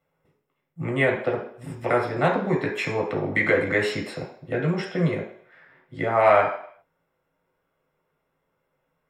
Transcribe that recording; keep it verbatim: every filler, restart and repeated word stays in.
Мне-то разве надо будет от чего-то убегать, гаситься? Я думаю, что нет. Я